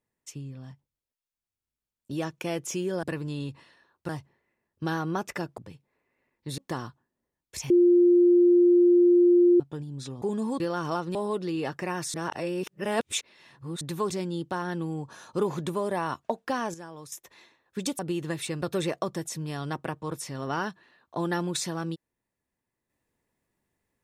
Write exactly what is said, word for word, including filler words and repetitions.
Cíle. Jaké cíle? První. P. Má matka Kuby. Žtá. Před plným zlom. Kunhu byla hlavně pohodlí a krásná a jejich repš, hus dvoření pánů, ruch dvora, okázalost. Vždy být ve všem, protože otec měl na praporci lva, ona musela mít